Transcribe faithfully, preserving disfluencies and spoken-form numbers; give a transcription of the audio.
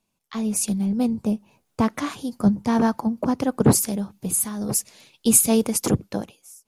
Adicionalmente, Takagi contaba con cuatro cruceros pesados y seis destructores.